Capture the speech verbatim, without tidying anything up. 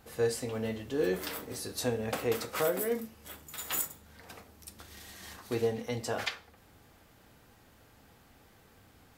The first thing we need to do is to turn our key to program. We then enter